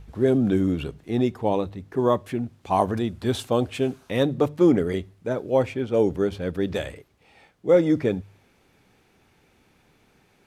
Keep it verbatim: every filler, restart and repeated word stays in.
Grim news of inequality, corruption, poverty, dysfunction, and buffoonery that washes over us every day. Well, you can